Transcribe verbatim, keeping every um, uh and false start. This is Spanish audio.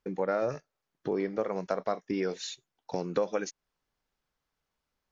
temporada, pudiendo remontar partidos con dos goles